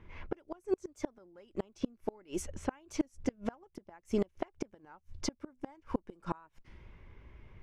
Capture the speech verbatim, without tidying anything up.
But it wasn't until the late nineteen forties scientists developed a vaccine effective enough to prevent whooping cough.